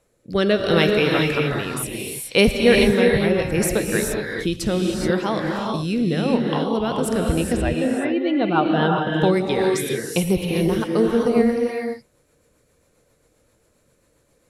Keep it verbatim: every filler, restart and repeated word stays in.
One of my favorite companies. If you're in my private Facebook group, Ketone Your Health, you know all about this company because I've been raving about them for years. And if you're not over there,